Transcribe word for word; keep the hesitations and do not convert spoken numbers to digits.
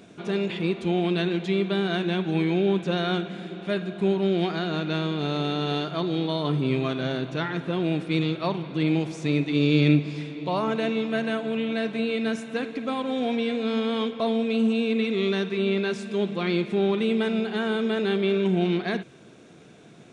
تنحتون الجبال بيوتا فاذكروا آلاء الله ولا تعثوا في الأرض مفسدين. قال الملأ الذين استكبروا من قومه للذين استضعفوا لمن آمن منهم